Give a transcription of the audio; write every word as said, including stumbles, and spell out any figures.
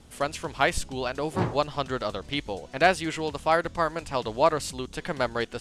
friends from high school, and over one hundred other people. And as usual, the fire department held a water salute to commemorate the